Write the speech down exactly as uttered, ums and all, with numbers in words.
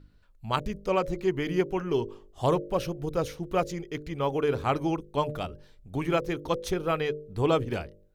মাটির তলা থেকে বেরিয়ে পড়ল হরপ্পা সভ্যতার সুপ্রাচীন একটি নগরের হাড়গোড় কঙ্কাল, গুজরাতের কচ্ছের রানে ধোলাভিরায়